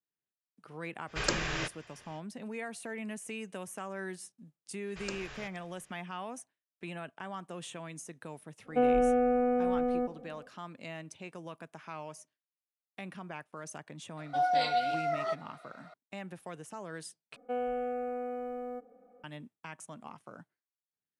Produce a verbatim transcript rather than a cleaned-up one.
great opportunities with those homes. And we are starting to see those sellers do the, okay, I'm going to list my house, but you know what? I want those showings to go for three days. I want people to be able to come in, take a look at the house, and come back for a second showing before we make an offer. And before the sellers on an excellent offer.